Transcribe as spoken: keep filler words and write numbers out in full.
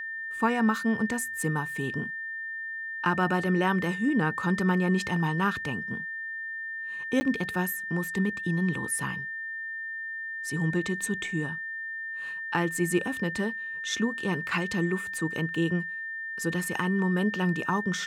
Feuer machen und das Zimmer fegen. Aber bei dem Lärm der Hühner konnte man ja nicht einmal nachdenken. Irgendetwas musste mit ihnen los sein. Sie humpelte zur Tür. Als sie sie öffnete, schlug ihr ein kalter Luftzug entgegen, so dass sie einen Moment lang die Augen